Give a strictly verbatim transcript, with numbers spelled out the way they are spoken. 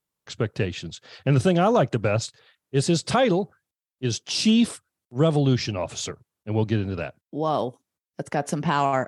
expectations. And the thing I like the best is his title is Chief Revolution Officer. And we'll get into that. Whoa, that's got some power.